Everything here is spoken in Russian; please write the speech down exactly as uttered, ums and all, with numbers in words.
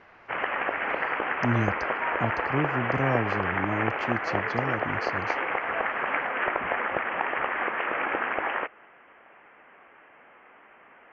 нет открой в браузере научиться делать массаж